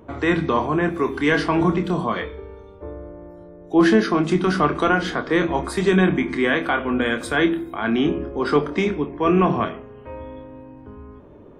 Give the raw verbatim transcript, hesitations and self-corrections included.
খাদ্যের দহনের প্রক্রিয়া সংঘটিত হয়। কোষে সঞ্চিত শর্করার সাথে অক্সিজেনের বিক্রিয়ায় কার্বন ডাই অক্সাইড, পানি ও শক্তি উৎপন্ন হয়।